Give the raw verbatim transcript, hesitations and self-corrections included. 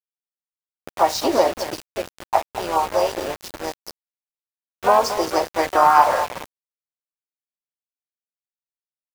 where she lived to be a fifty-year-old lady, and she lived mostly with her daughter.